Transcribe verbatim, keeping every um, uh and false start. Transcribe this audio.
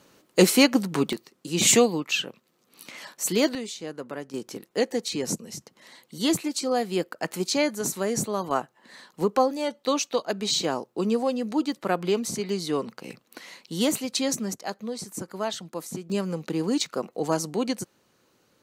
эффект будет еще лучше. Следующая добродетель – это честность. Если человек отвечает за свои слова, выполняет то, что обещал, у него не будет проблем с селезенкой. Если честность относится к вашим повседневным привычкам, у вас будет